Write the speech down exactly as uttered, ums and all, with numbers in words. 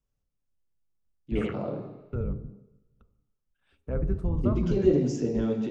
Yok abi. Diyorum. Ya bir de tozdan Tebrik ederim seni önce.